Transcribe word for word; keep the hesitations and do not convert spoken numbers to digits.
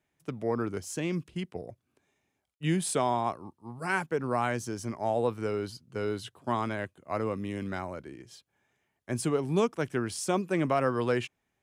the border, the same people, you saw rapid rises in all of those those chronic autoimmune maladies. And so it looked like there was something about our relationship